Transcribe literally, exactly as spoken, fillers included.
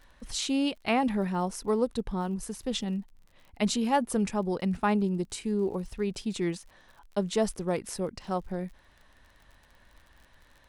She and her house were looked upon with suspicion, and she had some trouble in finding the two or three teachers of just the right sort to help her.